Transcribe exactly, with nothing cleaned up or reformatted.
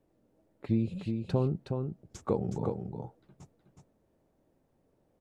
Crichton Congo.